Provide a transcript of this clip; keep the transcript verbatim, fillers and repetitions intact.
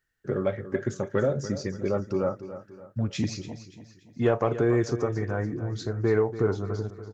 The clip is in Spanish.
pero la gente que está afuera sí siente la altura muchísimo. Y aparte de eso también hay un sendero, pero es un